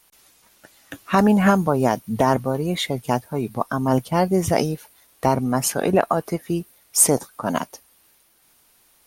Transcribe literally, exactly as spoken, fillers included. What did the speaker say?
همین هم باید دربارهی شرکت‌هایی با عملکرد ضعیف در مسائل عاطفی صدق کند.